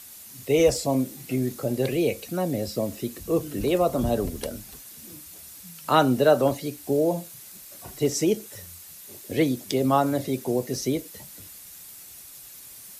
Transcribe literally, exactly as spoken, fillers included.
det som Gud kunde räkna med som fick uppleva de här orden. Andra, de fick gå till sitt. Rikemannen fick gå till sitt.